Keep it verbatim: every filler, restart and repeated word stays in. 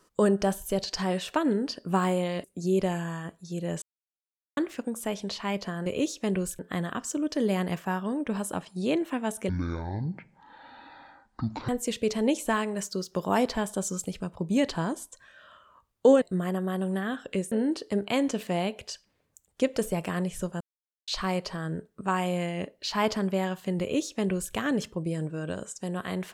Und das ist ja total spannend, weil jeder, jedes Anführungszeichen Scheitern, ich, wenn du es in eine absolute Lernerfahrung, du hast auf jeden Fall was gelernt. Du kannst dir später nicht sagen, dass du es bereut hast, dass du es nicht mal probiert hast. Und meiner Meinung nach ist, und im Endeffekt gibt es ja gar nicht so was Scheitern, weil Scheitern wäre, finde ich, wenn du es gar nicht probieren würdest, wenn du einfach